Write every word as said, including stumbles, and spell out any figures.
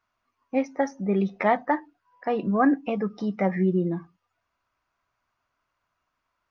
Estas delikata kaj bone edukita virino.